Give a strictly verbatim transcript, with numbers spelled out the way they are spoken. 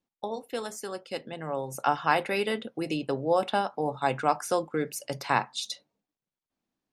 All phyllosilicate minerals are hydrated with either water or hydroxyl groups attached.